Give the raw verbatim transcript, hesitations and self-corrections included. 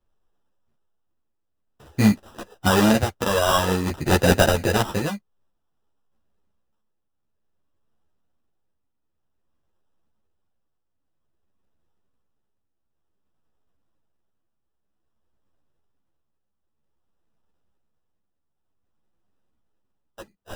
Sí. ¿Alguna vez has probado bicicleta de carretera, Jairo?